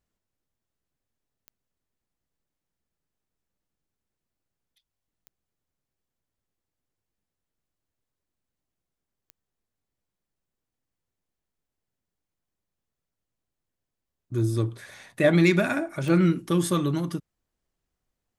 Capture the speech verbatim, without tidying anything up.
بالظبط. تعمل ايه بقى عشان توصل لنقطة؟